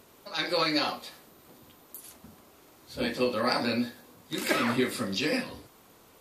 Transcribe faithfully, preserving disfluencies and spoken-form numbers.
I'm going out. So I told the rabbin, you came here from jail.